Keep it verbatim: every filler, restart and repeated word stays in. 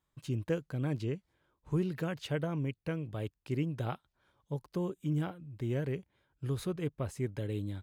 ᱪᱤᱱᱛᱟᱹᱜ ᱠᱟᱱᱟ ᱡᱮ ᱦᱩᱭᱤᱞ ᱜᱟᱨᱰ ᱪᱷᱟᱰᱟ ᱢᱤᱫᱴᱟᱝ ᱵᱟᱭᱤᱠ ᱠᱤᱨᱤᱧ ᱫᱟᱜ ᱚᱠᱛᱚ ᱤᱧᱟᱹᱜ ᱫᱮᱭᱟᱨᱮ ᱞᱚᱥᱚᱫ ᱮ ᱯᱟᱹᱥᱤᱨ ᱫᱟᱲᱮᱭᱟᱹᱧᱟᱹ ᱾